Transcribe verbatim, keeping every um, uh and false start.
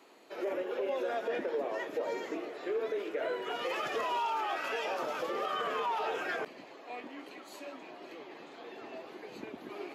Running in their second last place, the two amigos. Oh, you can send it.